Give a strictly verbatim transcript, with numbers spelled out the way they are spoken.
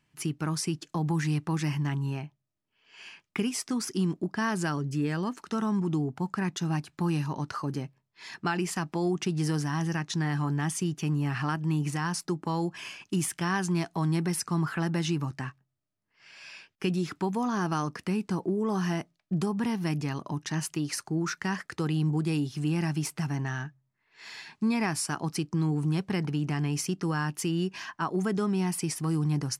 si prosiť o Božie požehnanie. Kristus im ukázal dielo, v ktorom budú pokračovať po jeho odchode. Mali sa poučiť zo zázračného nasýtenia hladných zástupov i z kázne o nebeskom chlebe života. Keď ich povolával k tejto úlohe, dobre vedel o častých skúškach, ktorým bude ich viera vystavená. Neraz sa ocitnú v nepredvídanej situácii a uvedomia si svoju nedostojnosť.